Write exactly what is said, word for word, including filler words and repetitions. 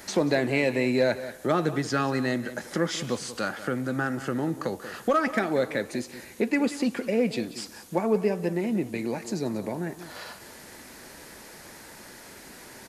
This one down here, the uh, rather bizarrely named Thrushbuster from The Man from Uncle. What I can't work out is, if they were secret agents, why would they have the name in big letters on the bonnet?